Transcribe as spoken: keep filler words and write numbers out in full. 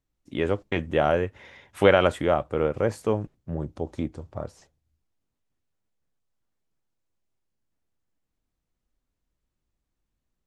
Y eso que ya de fuera de la ciudad, pero el resto, muy poquito, parce.